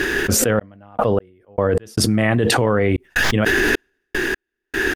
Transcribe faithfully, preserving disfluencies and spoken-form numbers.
they're a monopoly or this is mandatory, you know,